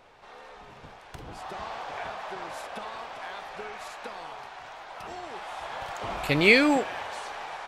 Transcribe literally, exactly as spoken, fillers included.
Can you...